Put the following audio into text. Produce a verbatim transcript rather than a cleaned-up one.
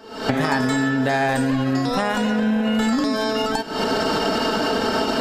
ทันดันทัน